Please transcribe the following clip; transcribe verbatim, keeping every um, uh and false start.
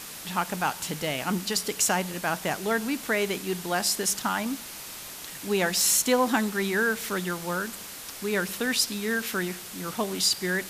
talk about today. I'm just excited about that. Lord, we pray that you'd bless this time. We are still hungrier for your word. We are thirstier for your, your Holy Spirit.